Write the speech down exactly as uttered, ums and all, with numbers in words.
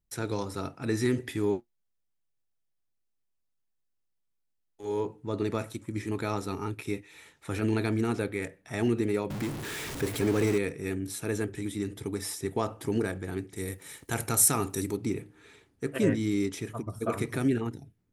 questa cosa. Ad esempio, vado nei parchi qui vicino casa, anche facendo una camminata che è uno dei miei hobby, perché a mio parere ehm, stare sempre chiusi dentro queste quattro mura è veramente tartassante, si può dire. E Eh, quindi cerco di fare qualche abbastanza. camminata.